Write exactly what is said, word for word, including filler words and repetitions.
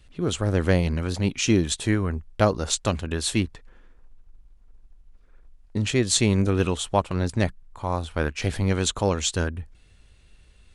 He was rather vain of his neat shoes, too, and doubtless stunted his feet. And she had seen the little spot on his neck caused by the chafing of his collar stud.